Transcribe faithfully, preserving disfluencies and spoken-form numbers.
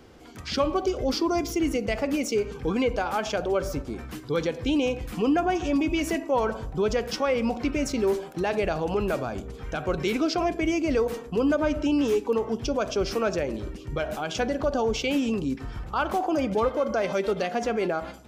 সম্প্রতি অসুর ওয়েব সিরিজে দেখা গিয়েছে অভিনেতা আরশাদ ওয়ারসিকে। দু হাজার তিনে মুন্নাভাই এমবিবিএস এর পর দু হাজার ছয়ে মুক্তি পেয়েছিল লাগে রাহো মুন্নাভাই। তারপর দীর্ঘ সময় পেরিয়ে গেলেও মুন্নাভাই তিন নিয়ে কোনো উচ্চবাচ্য শোনা যায়নি। এবার আরশাদের কথাও সেই ইঙ্গিত, আর কখনোই বড় পর্দায় হয়তো দেখা যাবে না